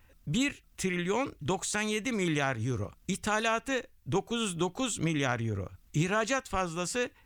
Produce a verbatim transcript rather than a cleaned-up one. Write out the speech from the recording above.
bir trilyon doksan yedi milyar euro. İthalatı dokuz yüz dokuz milyar euro. İhracat fazlası